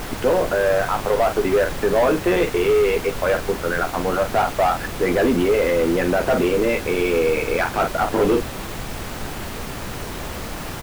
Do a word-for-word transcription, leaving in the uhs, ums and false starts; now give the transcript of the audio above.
Eh, ha provato diverse volte e, e poi appunto nella famosa tappa del Galibier eh, gli è andata bene e, e ha, fatto, ha prodotto